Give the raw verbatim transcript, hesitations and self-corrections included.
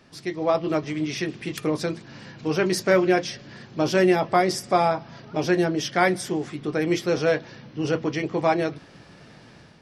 Polskiego Ładu na dziewięćdziesiąt pięć procent możemy spełniać marzenia państwa, marzenia mieszkańców i tutaj myślę, że duże podziękowania